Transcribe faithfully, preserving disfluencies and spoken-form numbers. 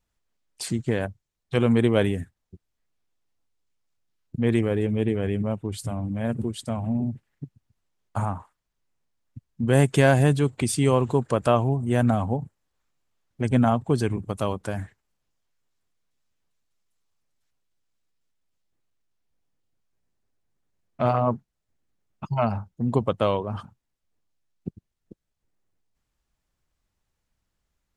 ठीक है यार। चलो मेरी बारी है। मेरी बारी है मेरी बारी है मैं पूछता हूँ मैं पूछता हूँ। हाँ। वह क्या है जो किसी और को पता हो या ना हो, लेकिन आपको जरूर पता होता है। आ, हाँ, तुमको पता होगा।